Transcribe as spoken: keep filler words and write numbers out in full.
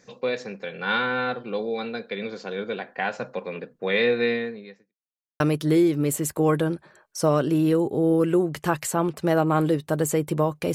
no puedes entrenar, luego andan queriéndose salir de la casa por donde pueden. Y ese... Mitt liv, missus Gordon, sa Leo och log tacksamt medan han lutade sig tillbaka i